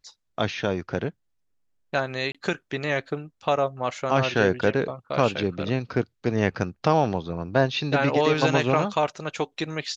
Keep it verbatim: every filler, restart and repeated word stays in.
aşağı yukarı. Yani kırk bine yakın param var şu an Aşağı harcayabileceğim yukarı kanka, aşağı yukarı. harcayabileceğin kırk bine yakın. Tamam o zaman. Ben şimdi bir Yani o gideyim yüzden ekran Amazon'a. kartına çok girmek